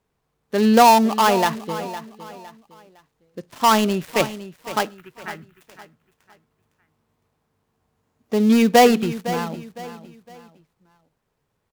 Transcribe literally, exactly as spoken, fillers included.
The long eyelashes, the tiny fists tightly clenched, the new baby smell,